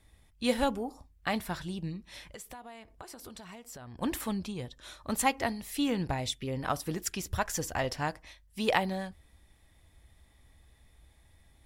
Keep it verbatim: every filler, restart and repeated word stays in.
Ihr Hörbuch Einfach lieben ist dabei äußerst unterhaltsam und fundiert und zeigt an vielen Beispielen aus Wilitzkis Praxisalltag, wie eine